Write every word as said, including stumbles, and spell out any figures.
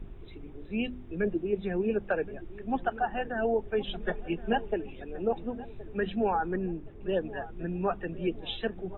يزيد بمد به الجهوية للتربية. الملتقى هذا هو باش يتمثل يعني نأخذ مجموعة من من معتمدية الشركوا